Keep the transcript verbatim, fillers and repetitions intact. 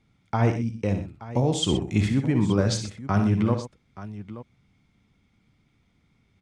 I E N. Also, if you've been blessed and you'd love